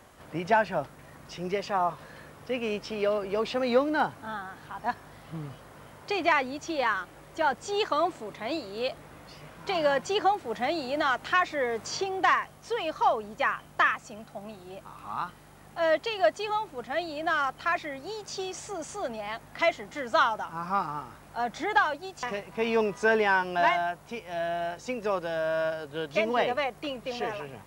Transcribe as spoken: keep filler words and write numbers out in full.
李教授，请介绍这个仪器有有什么用呢？啊，好的。嗯，这架仪器啊叫基衡抚尘仪。这个基衡抚尘仪呢，它是清代最后一架大型铜仪。啊。呃，这个基衡抚尘仪呢，它是一七四四年开始制造的。啊哈。呃，直到一七。可可以用测量呃体呃星座的的定位。天体的位定定位了。是是是。